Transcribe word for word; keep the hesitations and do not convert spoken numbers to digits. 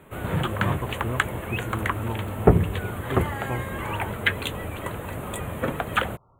Le rapporteur, parce que c'est vraiment